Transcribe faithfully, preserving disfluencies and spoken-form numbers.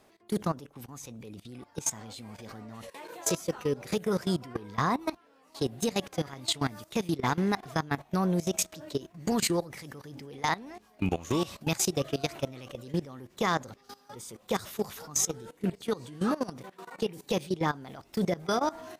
tout en découvrant cette belle ville et sa région environnante. C'est ce que Grégory Douelane, qui est directeur adjoint du Cavillam, va maintenant nous expliquer. Bonjour Grégory Douelane. Bonjour. Merci d'accueillir Canal Académie dans le cadre de ce carrefour français des cultures du monde qu'est le Cavillam. Alors tout d'abord,